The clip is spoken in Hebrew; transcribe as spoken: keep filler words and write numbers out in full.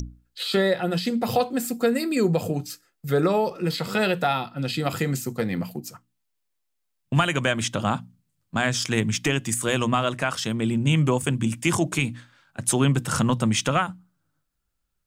שאנשים פחות מסוכנים יהיו בחוץ, ולא לשחרר את האנשים הכי מסוכנים החוצה. ומה לגבי המשטרה? מה יש למשטרת ישראל לומר על כך שהם מלינים באופן בלתי חוקי עצורים בתחנות המשטרה?